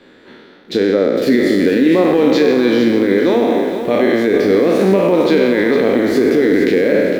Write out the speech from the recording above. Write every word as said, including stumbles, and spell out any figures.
저희가 드리겠습니다. 이만 번째 보내주신 분에게도 바비큐 세트, 삼만 번째 분에게도 바비큐 세트 이렇게